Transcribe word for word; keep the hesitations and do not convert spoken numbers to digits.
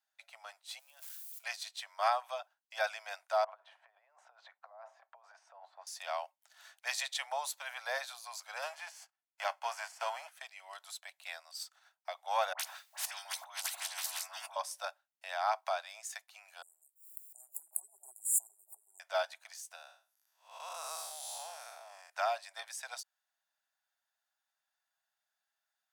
e que mantinha, legitimava e alimentava diferenças de classe e posição social. Legitimou os privilégios dos grandes e a posição inferior dos pequenos. Agora, se é uma coisa que Jesus não gosta, é a aparência que engana a idade cristã. A idade deve ser a